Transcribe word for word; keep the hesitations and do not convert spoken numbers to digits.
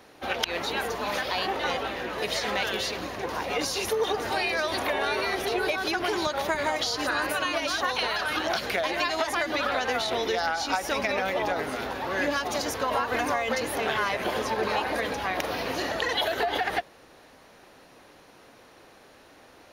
And she's told Ike that if she met you, she would cry. And she's a little four-year-old girl. If you can look for her, she's on somebody's shoulder. Okay. I think it was her big brother's shoulder. Yeah, she's I so think beautiful. I know what you're talking about. You have to just go over to her and just say hi because you would make her entire life.